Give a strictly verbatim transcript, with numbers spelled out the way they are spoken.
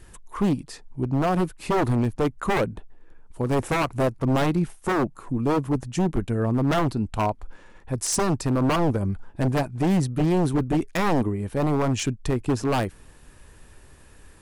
Crete would not have killed him if they could, for they thought that the mighty folk who lived with Jupiter on the mountain top had sent him among them, and that these beings would be angry if anyone should take his life.